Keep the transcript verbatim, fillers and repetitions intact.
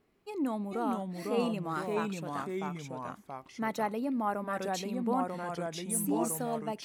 یه نومورا خیلی موفق شدن. مجله مارو مارو چیمبون سی سال و